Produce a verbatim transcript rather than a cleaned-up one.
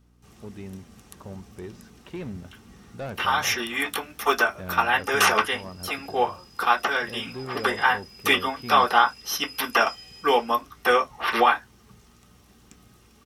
Och din kompis Kim. Där 他始于东部的卡兰德小镇，经过卡特林湖北岸，最终到达西部的洛蒙德湖岸。